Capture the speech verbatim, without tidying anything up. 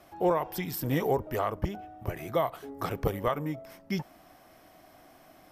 और आपसी स्नेह और प्यार भी बढ़ेगा। घर परिवार में की